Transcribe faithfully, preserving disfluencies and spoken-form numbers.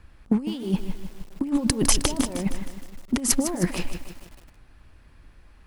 We, we will do it together, this work.